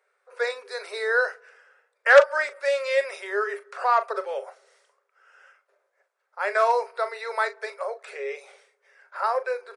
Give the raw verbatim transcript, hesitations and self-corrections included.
things in here. Everything in here is profitable. I know some of you might think, okay, how does the